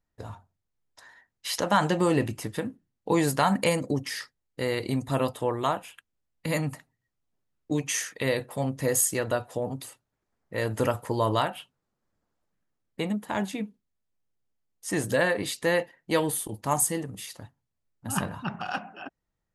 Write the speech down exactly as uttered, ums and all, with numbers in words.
Ya. İşte ben de böyle bir tipim. O yüzden en uç e, imparatorlar, en uç e, kontes ya da kont, e, Drakulalar benim tercihim. Siz de işte Yavuz Sultan Selim işte mesela.